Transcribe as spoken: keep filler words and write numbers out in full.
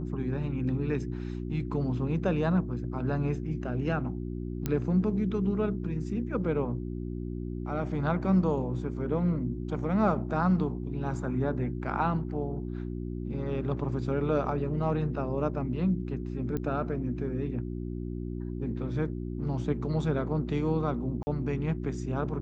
fluidas en el inglés. Y como son italianas, pues hablan es italiano. Le fue un poquito duro al principio, pero a la final cuando se fueron, se fueron adaptando en las salidas de campo, eh, los profesores, lo, había una orientadora también que siempre estaba pendiente de ella. Entonces, no sé cómo será contigo, algún convenio especial, porque